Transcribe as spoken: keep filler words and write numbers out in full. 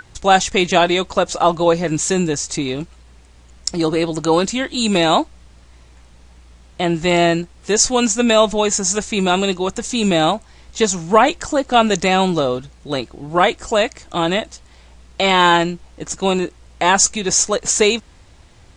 splash page audio clips, I'll go ahead and send this to you. You'll be able to go into your email, and then this one's the male voice, this is the female. I'm going to go with the female. Just right-click on the download link. Right-click on it, and it's going to ask you to save.